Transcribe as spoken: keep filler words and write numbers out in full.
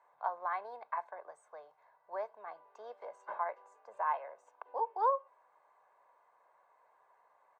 aligning effortlessly with my deepest heart's desires. Woo woo!